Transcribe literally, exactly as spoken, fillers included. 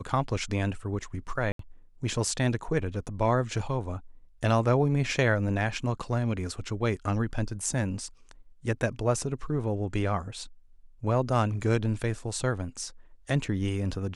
accomplish the end for which we pray, we shall stand acquitted at the bar of Jehovah, and although we may share in the national calamities which await unrepented sins, yet that blessed approval will be ours. Well done, good and faithful servants. Enter ye into the